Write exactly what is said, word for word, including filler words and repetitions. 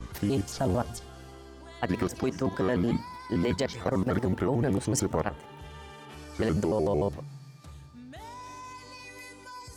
salvați. Adică spui tu că legea și harul merg împreună, nu sunt separate. Cele două